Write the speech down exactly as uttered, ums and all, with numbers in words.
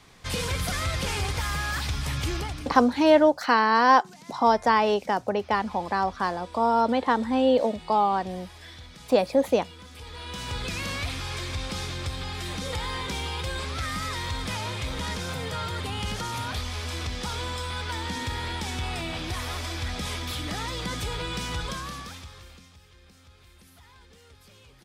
ทำให้ลูกค้าพอใจกับบริการของเราค่ะแล้วก็ไม่ทำให้องค์กรเสียชื่อเสียง